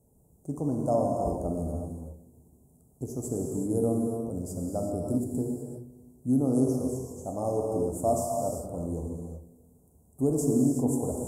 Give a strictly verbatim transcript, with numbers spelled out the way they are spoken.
¿Qué comentaban por el camino? Ellos se detuvieron con el semblante triste y uno de ellos, llamado Cleofás, le respondió: «Tú eres el único forastero